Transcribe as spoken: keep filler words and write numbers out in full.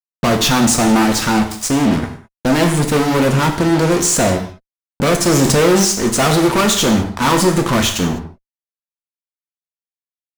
by chance I might have seen her, then everything would have happened of itself. But as it is, it's out of the question, out of the question.